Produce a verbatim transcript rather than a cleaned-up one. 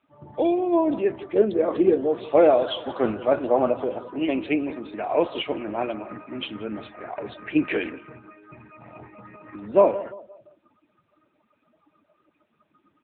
Und jetzt können wir auch hier das Feuer ausspucken. Ich weiß nicht, warum man dafür erst Unmengen trinken muss, um es wieder auszuspucken. Normalerweise Menschen würden das Feuer auspinkeln. So.